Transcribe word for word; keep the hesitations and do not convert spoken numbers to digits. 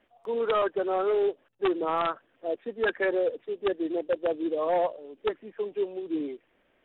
အခုတော့ကျွန်တော်တို့ဒီမှာဖြစ်ပျက်ခဲ့တဲ့အဖြစ်အပျက်တွေနဲ့ပတ်သက်ပြီးတော့ပျက်စီးဆုံးရှုံးမှုတွေ